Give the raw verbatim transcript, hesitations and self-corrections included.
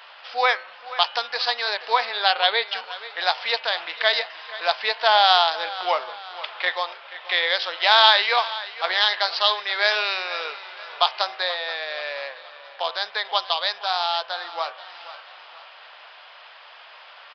Fue bastantes años después en Larrabechu, en las fiestas en Vizcaya, en las fiestas del pueblo, que, con, que eso, ya ellos habían alcanzado un nivel bastante potente en cuanto a venta tal y cual.